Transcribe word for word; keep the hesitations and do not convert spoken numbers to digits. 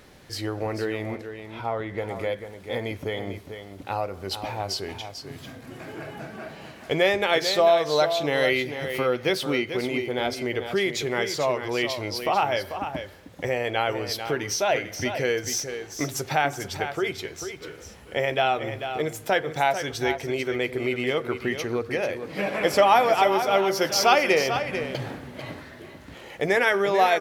You're wondering, you're wondering how are you going to get, get anything, anything out of this, out passage. Of this passage. And then I and then saw I the lectionary, lectionary for this for week this when week Ethan asked me to preach, and I saw Galatians five. And I was and pretty I was psyched, psyched because, because it's a passage, it's a passage that preaches. That preaches. And, um, and, um, and it's the type of passage that can even make a mediocre preacher look good. And so I, I was I was excited. And then I realized